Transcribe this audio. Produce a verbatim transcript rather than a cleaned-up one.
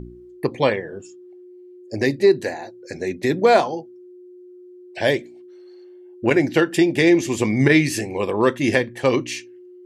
the players, and they did that, and they did well. Hey, winning thirteen games was amazing with a rookie head coach